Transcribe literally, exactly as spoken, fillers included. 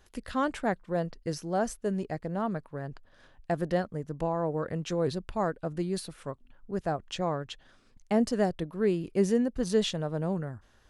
If the contract rent is less than the economic rent, evidently the borrower enjoys a part of the usufruct without charge, and to that degree is in the position of an owner.